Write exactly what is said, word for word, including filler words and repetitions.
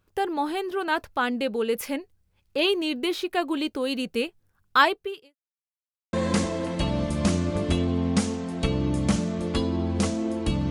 doctor Mahendranath Pandey বলেছেন, এই নির্দেশিকাগুলি তৈরিতে আইপিএস